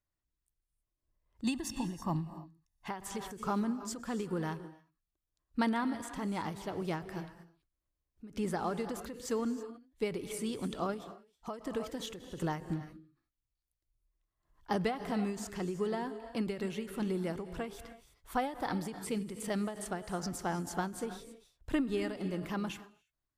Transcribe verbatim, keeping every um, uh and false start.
Liebes Publikum, herzlich willkommen zu Caligula. Mein Name ist Tanja Eichler-Ojaka. Mit dieser Audiodeskription werde ich Sie und euch heute durch das Stück begleiten. Albert Camus' Caligula in der Regie von Lilia Rupprecht feierte am siebzehnten Dezember zweitausendzweiundzwanzig Premiere in den Kammerspielen